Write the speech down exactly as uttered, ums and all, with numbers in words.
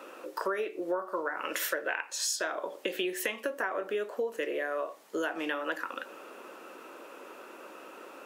great workaround for that. So if you think that that would be a cool video, let me know in the comments.